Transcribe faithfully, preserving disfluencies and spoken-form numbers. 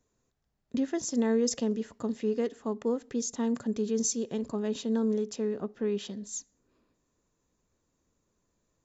different scenarios can be configured for both peacetime contingency and conventional military operations.